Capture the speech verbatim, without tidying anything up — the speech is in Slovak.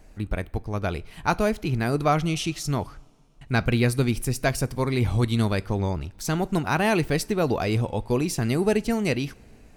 predpokladali, a to aj v tých najodvážnejších snoch. Na príjazdových cestách sa tvorili hodinové kolóny. V samotnom areáli festivalu a jeho okolí sa neuveriteľne rýchlo